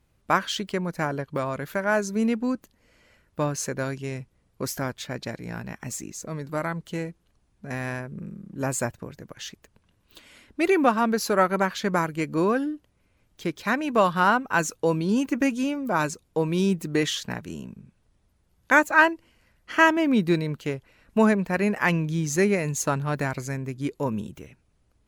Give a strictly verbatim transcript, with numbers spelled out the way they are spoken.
بخشی که متعلق به عارف قزوینی بود با صدای استاد شجریان عزیز. امیدوارم که لذت برده باشید. میریم با هم به سراغ بخش برگ گل که کمی با هم از امید بگیم و از امید بشنویم. قطعاً همه میدونیم که مهمترین انگیزه انسان‌ها در زندگی امیده.